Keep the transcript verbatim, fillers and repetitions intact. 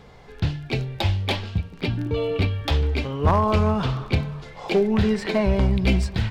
Laura, hold his hands